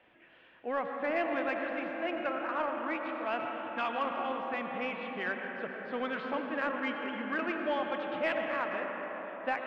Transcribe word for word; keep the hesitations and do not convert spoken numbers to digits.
Or a family, like there's these things that are out of reach for us. Now I want us all on the same page here. So, so when there's something out of reach that you really want but you can't have it, that